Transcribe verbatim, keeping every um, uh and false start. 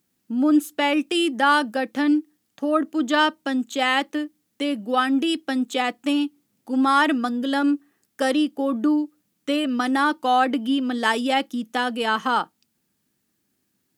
Municipality दा गठन थोडपुझा पंचैत ते गुआंढी पंचैतें कुमारमंगलम, करिकोडु ते मनाकौड गी मलाइयै कीता गेआ हा।